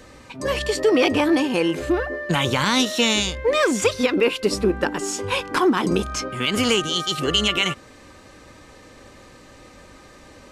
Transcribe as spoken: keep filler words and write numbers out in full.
Möchtest du mir gerne helfen? Na ja, ich, äh... Na sicher möchtest du das. Komm mal mit. Hören Sie, Lady, ich, ich würde Ihnen ja gerne...